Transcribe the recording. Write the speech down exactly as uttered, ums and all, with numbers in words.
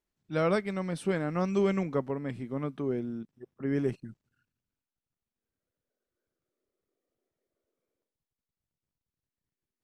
La verdad que no me suena, no anduve nunca por México, no tuve el, el privilegio.